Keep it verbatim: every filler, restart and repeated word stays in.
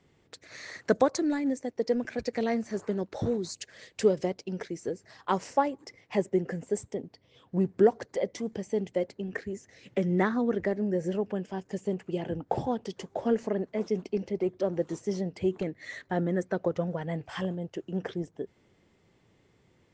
The bottom line is that the Democratic Alliance has been opposed to a V A T increases. Our fight has been consistent. We blocked a two percent V A T increase, and now regarding the zero point five percent, we are in court to call for an urgent interdict on the decision taken by Minister Godongwana in Parliament to increase the